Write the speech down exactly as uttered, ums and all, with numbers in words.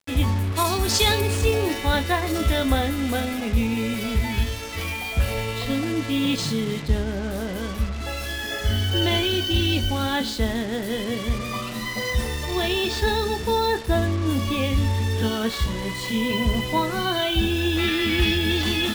好像杏花染得蒙蒙雨，春的时针，美的花神，为生活增添着诗情画意。